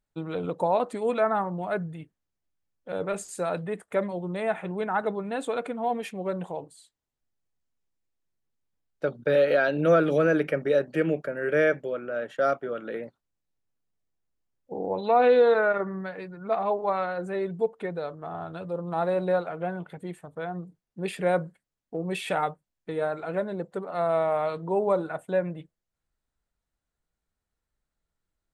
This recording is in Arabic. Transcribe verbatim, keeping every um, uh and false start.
اللقاءات يقول انا مؤدي، آه، بس اديت كام اغنيه حلوين عجبوا الناس، ولكن هو مش مغني خالص. طب يعني نوع الغنى اللي كان بيقدمه كان راب ولا شعبي ولا ايه؟ والله آم، لا هو زي البوب كده، ما نقدر نقول عليها اللي هي الاغاني الخفيفه، فاهم؟ مش راب ومش شعب، هي الاغاني اللي بتبقى جوه الافلام دي.